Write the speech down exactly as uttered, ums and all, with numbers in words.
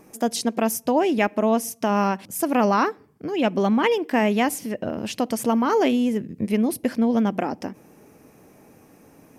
достаточно простой, я просто соврала. Ну, я была маленькая, я что-то сломала и вину спихнула на брата.